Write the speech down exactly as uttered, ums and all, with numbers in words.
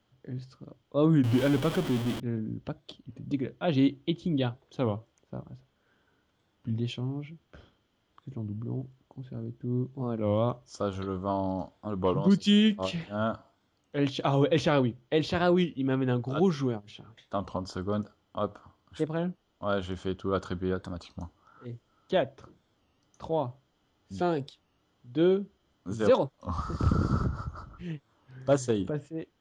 Extra. Ah oui, le, le pack up, le, le pack était dégueulasse. Ah, j'ai Ettinga, ça va, ça va. Puis l'échange, c'est en doublon, conserver tout. Voilà. Ça, je le vends en le ballon. Boutique. Ah, El, ah ouais, El Shaarawy. El Shaarawy, il m'amène un gros ah, joueur. Dans trente secondes, hop. T'es prêt? Ouais, j'ai fait tout attribué automatiquement. Et quatre, trois, cinq, deux, zéro. Passé. Passé.